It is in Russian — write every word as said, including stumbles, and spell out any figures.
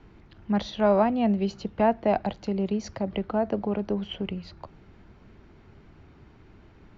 марширование двести пятая артиллерийская бригада города уссурийск